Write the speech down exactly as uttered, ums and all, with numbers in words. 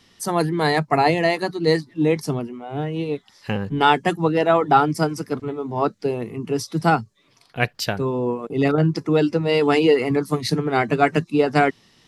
समझ में आया, पढ़ाई वढ़ाई का तो लेट लेट समझ में आया। ये हाँ। नाटक वगैरह और डांस वांस करने में बहुत इंटरेस्ट था। अच्छा। तो इलेवेंथ ट्वेल्थ में वही एनुअल फंक्शन में नाटक वाटक किया था।